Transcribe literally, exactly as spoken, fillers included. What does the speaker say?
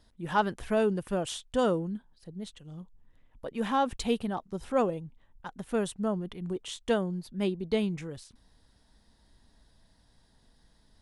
"You haven't thrown the first stone," said Mister Low, "but you have taken up the throwing at the first moment in which stones may be dangerous."